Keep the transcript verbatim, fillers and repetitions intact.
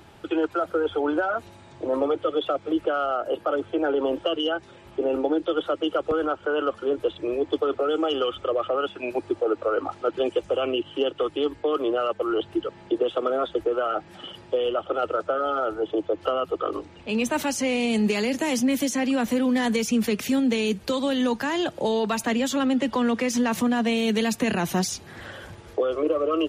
Tiene el plazo de seguridad, en el momento que se aplica es para higiene alimentaria, y en el momento que se aplica pueden acceder los clientes sin ningún tipo de problema y los trabajadores sin ningún tipo de problema. No tienen que esperar ni cierto tiempo ni nada por el estilo. Y de esa manera se queda eh, la zona tratada, desinfectada totalmente. En esta fase de alerta, ¿es necesario hacer una desinfección de todo el local o bastaría solamente con lo que es la zona de, de las terrazas? Pues mira, Verónica,